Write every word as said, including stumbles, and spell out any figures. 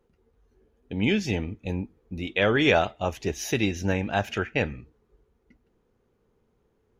A museum in the area of the city is named after him.